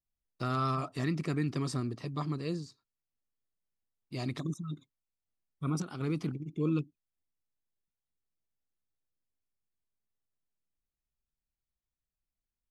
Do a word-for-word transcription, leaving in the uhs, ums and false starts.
آه يعني انت كبنت مثلا بتحب احمد عز؟ يعني كمثلا، كمثلا اغلبيه البنات تقول لك.